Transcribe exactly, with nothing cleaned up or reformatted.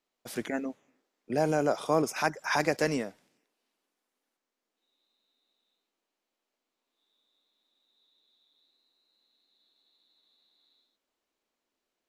افريكانو. لا لا لا خالص، حاجة حاجة تانية.